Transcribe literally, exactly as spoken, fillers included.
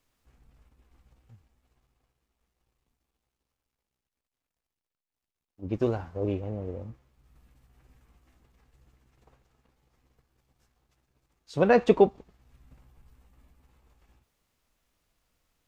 Begitulah logikanya gitu. Sebenarnya cukup